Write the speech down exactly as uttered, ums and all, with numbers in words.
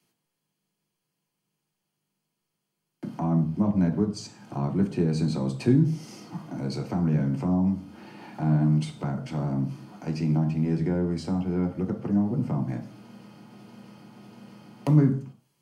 I'm Martin Edwards. I've lived here since I was two. It's a family-owned farm, and about um, eighteen, nineteen years ago we started to look at putting our wind farm here. I moved